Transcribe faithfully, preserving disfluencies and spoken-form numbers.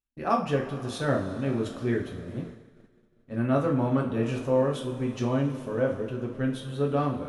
The object of the ceremony was clear to me. In another moment Dejothoros would be joined forever to the Prince of Zodonga.